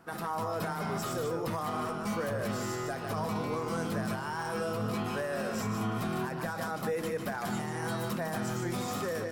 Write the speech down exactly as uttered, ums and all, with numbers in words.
I hollered I was so hard-pressed. I called the woman that I love best. I got my baby about half past three.